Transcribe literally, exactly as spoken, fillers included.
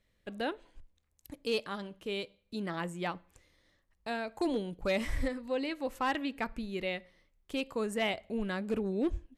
e anche in Asia. Uh, comunque, volevo farvi capire che cos'è una gru,